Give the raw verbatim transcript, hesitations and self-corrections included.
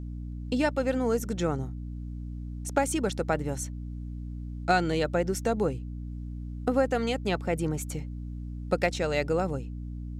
Я повернулась к Джону. «Спасибо, что подвез. «Анна, я пойду с тобой». «В этом нет необходимости», — покачала я головой.